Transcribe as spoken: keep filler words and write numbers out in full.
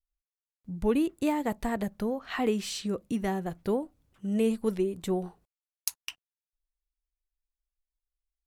Mbũri ya gatandatũ harĩ icio ithathatũ nĩ gũthĩnjwo.